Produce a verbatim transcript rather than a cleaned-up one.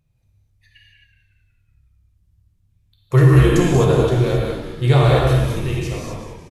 不是不是中国的这个一个好像挺低的一个小号。